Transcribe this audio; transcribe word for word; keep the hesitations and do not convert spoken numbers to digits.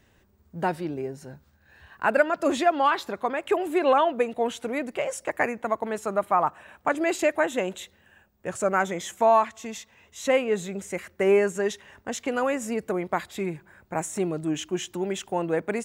da vileza. A dramaturgia mostra como é que um vilão bem construído, que é isso que a Karine estava começando a falar, pode mexer com a gente. Personagens fortes, cheias de incertezas, mas que não hesitam em partir para cima dos costumes quando é preciso.